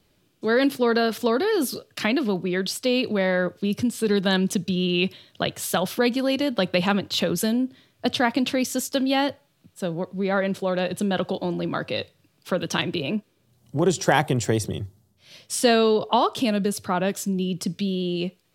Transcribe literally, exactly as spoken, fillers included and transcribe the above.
We're in Florida. Florida is kind of a weird state where we consider them to be like self-regulated, like they haven't chosen a track and trace system yet. So we're, we are in Florida. It's a medical only market for the time being. What does track and trace mean? So all cannabis products need to be